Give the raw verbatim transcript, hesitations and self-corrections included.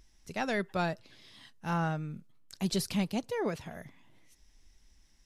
together, but um, I just can't get there with her.